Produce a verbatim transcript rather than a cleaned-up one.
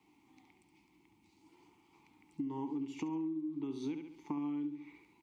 Now install the zip file